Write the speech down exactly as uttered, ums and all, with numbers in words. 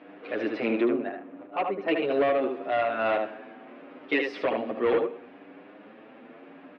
as a team doing that. I've been taking a lot of uh, guests from abroad.